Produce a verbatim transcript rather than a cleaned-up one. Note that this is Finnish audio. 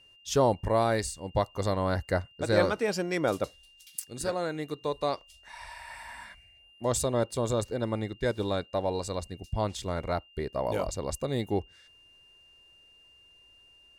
Sean Price on pakko sanoa ehkä. Mä tiedän, se, mä tiedän sen nimeltä. No sellainen niinku tota... Vois sanoa, että se on sellaista enemmän niinku tietyllä tavalla sellaista niinku punchline-räppiä tavallaan. Joo. Sellaista niinku...